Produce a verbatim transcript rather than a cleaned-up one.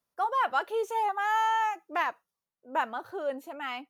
ก็แบบว่า คลีเช มาก แบบ แบบเมื่อคืนใช่ไหม